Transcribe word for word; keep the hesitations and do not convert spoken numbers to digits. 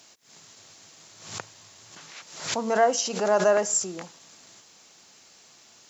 умирающие города россии